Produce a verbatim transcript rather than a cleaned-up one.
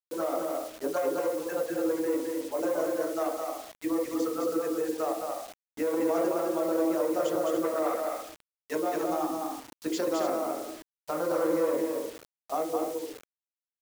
ಎಲ್ಲ ಮುಂದಿನ ದಿನಗಳಲ್ಲಿ ಒಳ್ಳೆ ಕಾರ್ಯಗಳನ್ನ ಇವತ್ತು ಸಂದರ್ಭದಲ್ಲಿ ದೇವರು ಮಾಧ್ಯಮವಾಗಿ ಅವಕಾಶ ಮಾಡಿಕೊಟ್ಟ ಎಲ್ಲ ಶಿಕ್ಷಕ ತಂಡದವರಿಗೆ ಹಾಗೂ